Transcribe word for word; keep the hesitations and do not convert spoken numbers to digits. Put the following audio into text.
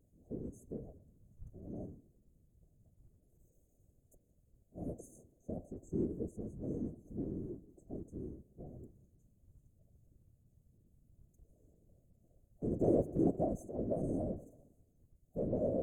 Holy Spirit. Acts chapter two, verses one through twenty-one. On the day of Pentecost, or one of the Lord